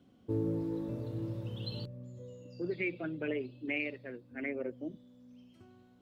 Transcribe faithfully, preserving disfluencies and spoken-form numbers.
புதுகை பண்பலை நேயர்கள் அனைவருக்கும்